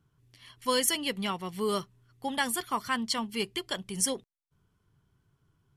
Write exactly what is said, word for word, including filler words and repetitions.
Với doanh nghiệp nhỏ và vừa cũng đang rất khó khăn trong việc tiếp cận tín dụng.